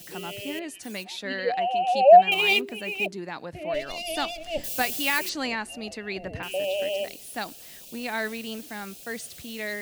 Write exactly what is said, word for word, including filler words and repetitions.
come up here is to make sure I can keep them in line, because I can do that with four-year-olds. So, but he actually asked me to read the passage for today. So we are reading from First Peter